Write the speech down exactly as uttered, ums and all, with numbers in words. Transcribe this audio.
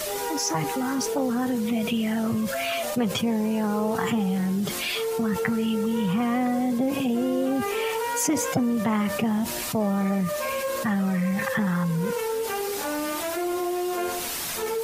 Yes, I've lost a lot of video material, and luckily we had a system backup for our um,